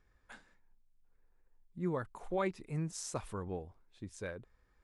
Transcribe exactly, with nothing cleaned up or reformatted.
"You are quite insufferable," she said.